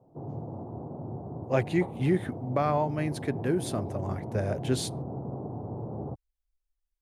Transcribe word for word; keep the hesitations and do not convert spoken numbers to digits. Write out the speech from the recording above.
Like, you you by all means could do something like that, just